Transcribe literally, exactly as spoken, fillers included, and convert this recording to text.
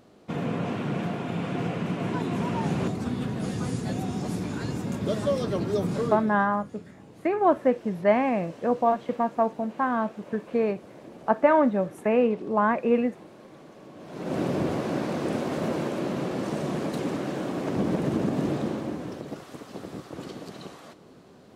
Se você quiser, eu posso te passar o contato, porque até onde eu sei, lá eles...